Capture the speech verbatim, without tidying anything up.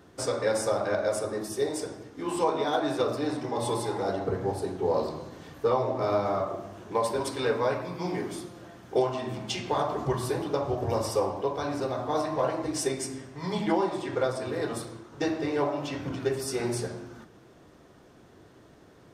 essa, essa, essa deficiência e os olhares, às vezes, de uma sociedade preconceituosa. Então, ah, nós temos que levar em números, onde vinte e quatro por cento da população, totalizando a quase quarenta e seis milhões de brasileiros, detém algum tipo de deficiência.